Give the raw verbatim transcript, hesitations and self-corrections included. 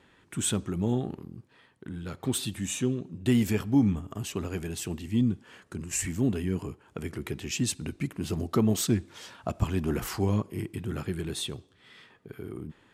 tout simplement la constitution Dei Verbum, hein, sur la révélation divine, que nous suivons d'ailleurs avec le catéchisme depuis que nous avons commencé à parler de la foi et, et de la révélation. Euh,